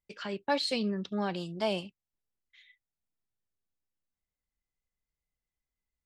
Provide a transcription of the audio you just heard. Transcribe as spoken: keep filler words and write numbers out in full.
가입할 수 있는 동아리인데,